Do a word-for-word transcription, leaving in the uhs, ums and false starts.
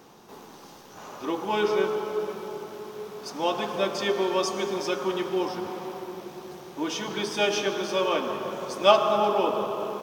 Другой же с молодых ногтей был воспитан в законе Божьем, получил блестящее образование, знатного рода,